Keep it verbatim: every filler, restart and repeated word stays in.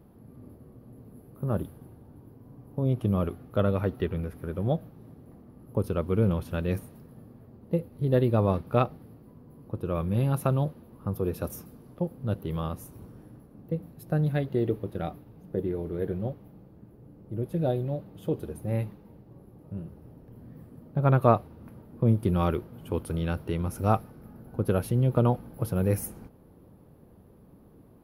かなり雰囲気のある柄が入っているんですけれども、こちらブルーのお品です。で、左側が、こちらは綿麻の半袖シャツとなっています。で、下に履いているこちら、スペリオール エル の色違いのショーツですね。うん。なかなか雰囲気のあるショーツになっていますが、こちら新入荷のお品です。